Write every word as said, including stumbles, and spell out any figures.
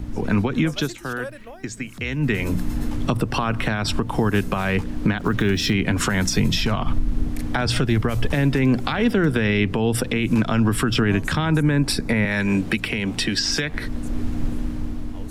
And what you've just heard is the ending of the podcast recorded by Matt Ragushi and Francine Shaw. As for the abrupt ending, either they both ate an unrefrigerated condiment and became too sick